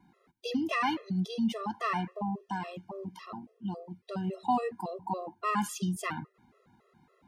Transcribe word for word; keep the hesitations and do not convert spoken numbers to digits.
點解唔見咗大埔大埔頭路對開嗰個巴士站？